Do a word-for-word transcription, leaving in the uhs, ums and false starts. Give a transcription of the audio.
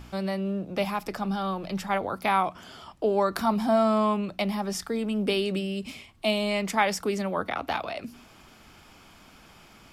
and then they have to come home and try to work out, or come home and have a screaming baby and try to squeeze in a workout that way.